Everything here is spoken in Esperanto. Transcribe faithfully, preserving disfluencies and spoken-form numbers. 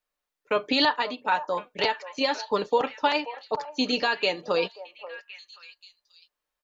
Propila adipato reakcias kun fortaj oksidigagentoj.